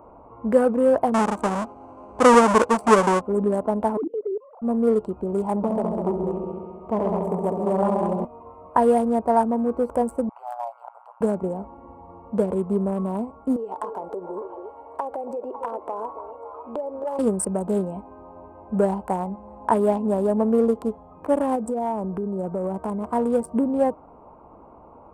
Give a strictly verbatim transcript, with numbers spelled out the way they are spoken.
Gabriel Emerson, pria berusia dua puluh delapan tahun, memiliki pilihan tertentu. Karena sejak ia lahir, ayahnya telah memutuskan segalanya untuk Gabriel. Dari di mana ia akan tumbuh, akan jadi apa, dan lain sebagainya. Bahkan, ayahnya yang memiliki kerajaan dunia bawah tanah alias dunia